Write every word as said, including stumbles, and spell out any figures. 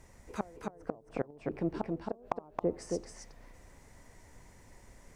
part of sculpture will be composed of objects